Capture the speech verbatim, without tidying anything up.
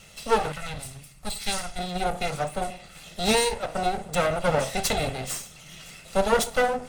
वो घटना नहीं, कुछ चीज़ों के वक़्त ये अपनी जान गंवाती चली गई। तो दोस्तों